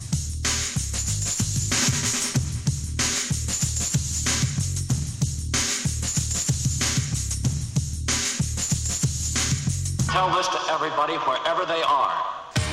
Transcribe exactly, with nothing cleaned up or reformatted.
Tell this to everybody wherever they are.